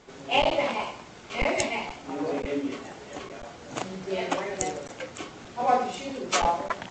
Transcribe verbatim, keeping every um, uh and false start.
Abraham. Abraham. How about the shoes, Robert?